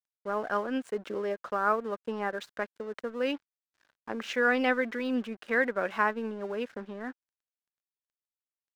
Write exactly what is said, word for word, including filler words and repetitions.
"Well, Ellen," said Julia Cloud, looking at her speculatively, "I'm sure I never dreamed you cared about having me away from here."